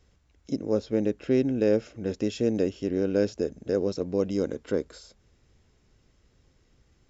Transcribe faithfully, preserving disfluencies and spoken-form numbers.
IT was when the train left the station that he realised that there was A body on the tracks